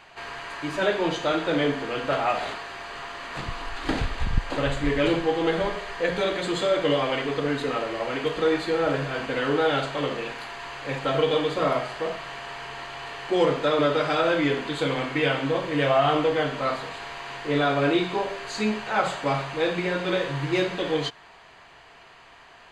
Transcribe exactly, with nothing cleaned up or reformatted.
y sale constantemente, no el tarado. Para explicarle un poco mejor, esto es lo que sucede con los abanicos tradicionales. Los abanicos tradicionales, al tener una aspa, lo que está rotando esa aspa, corta una tajada de viento y se lo va enviando y le va dando cantazos. El abanico sin aspa va enviándole viento constante.